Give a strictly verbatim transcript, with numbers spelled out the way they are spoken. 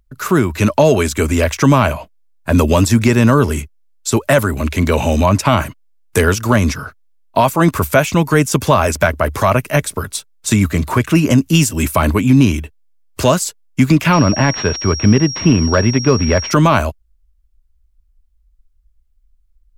Crew can always go the extra mile, and the ones who get in early so everyone can go home on time. There's Grainger, offering professional-grade supplies backed by product experts so you can quickly and easily find what you need. Plus, you can count on access to a committed team ready to go the extra mile